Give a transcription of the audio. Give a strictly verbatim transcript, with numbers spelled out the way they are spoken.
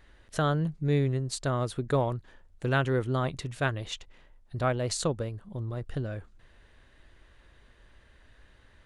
Sun, moon, and stars were gone, the ladder of light had vanished, and I lay sobbing on my pillow.